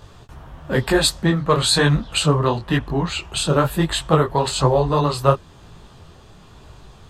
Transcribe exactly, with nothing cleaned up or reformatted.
Aquest vint per cent sobre el tipus serà fix per a qualsevol de les dates